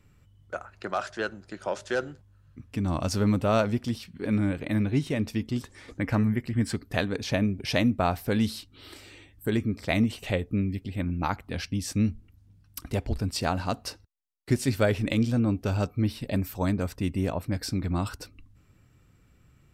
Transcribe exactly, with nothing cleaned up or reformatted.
ja, gemacht werden, gekauft werden. Genau, also wenn man da wirklich einen, einen Riecher entwickelt, dann kann man wirklich mit so teilweise schein, scheinbar völlig, völligen Kleinigkeiten wirklich einen Markt erschließen, der Potenzial hat. Kürzlich war ich in England und da hat mich ein Freund auf die Idee aufmerksam gemacht.